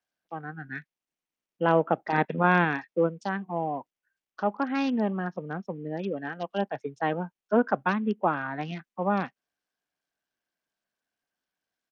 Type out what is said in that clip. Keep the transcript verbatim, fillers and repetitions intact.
ตอนนั้นอะนะ เรากลับกลายเป็นว่าโดนจ้างออก เขาก็ให้เงินมาสมน้ำสมเนื้ออยู่อะนะ เราก็เลยตัดสินใจว่า เออ กลับบ้านดีกว่า อะไรเงี้ย เพราะว่า